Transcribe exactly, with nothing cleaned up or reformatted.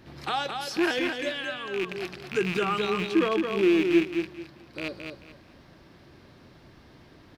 Upside down! The Donald Trump wig! Uh, uh.